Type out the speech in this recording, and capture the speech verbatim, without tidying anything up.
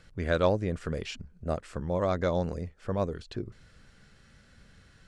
We had all the information, not from Moraga only, from others too.